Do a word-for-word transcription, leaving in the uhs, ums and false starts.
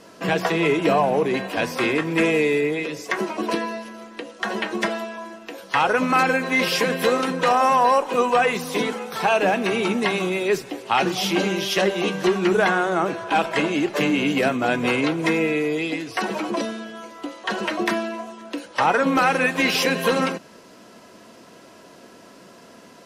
کسی یاری کسی نیست، هر مردی شتردار ویسی قرنی نیست، هر شیشه گل رنگ عقیقی یمنی نیست، هر مردی شتردار